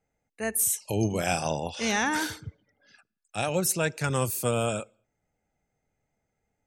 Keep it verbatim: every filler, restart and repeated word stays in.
That's... Oh, well. Yeah. I was like kind of... Uh,